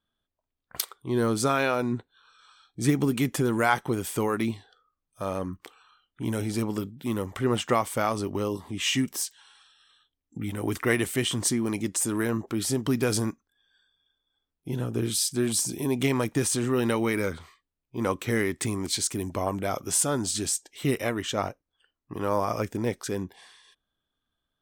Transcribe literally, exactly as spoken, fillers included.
you know, Zion is able to get to the rack with authority. Um, you know, he's able to, you know, pretty much draw fouls at will. He shoots, you know, with great efficiency when he gets to the rim, but he simply doesn't, you know, there's, there's, in a game like this, there's really no way to, you know, carry a team that's just getting bombed out. The Suns just hit every shot, you know, a lot like the Knicks. And